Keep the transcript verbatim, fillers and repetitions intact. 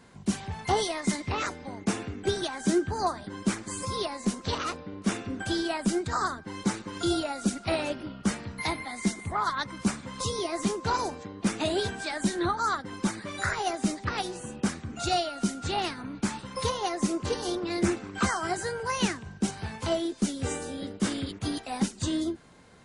A as in apple, B as in boy, C as in cat, D as in dog, E as in egg, F as in frog, G as in goat, H as in hog, I as in ice, J as in jam, K as in king, and L as in lamb. A, B, C, D, E, F, G,